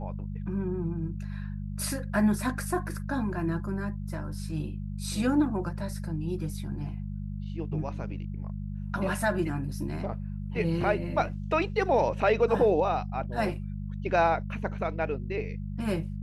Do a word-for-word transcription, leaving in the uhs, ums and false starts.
と思って。うん、つあのサクサク感がなくなっちゃうし、塩の方が確かにいいですよね。塩とわさびで今。うん、あ、わさびなんですね。まあ、で、はい、まあ、といっても最後の方は、はい、あの、はい、口がカサカサになるんで、ええ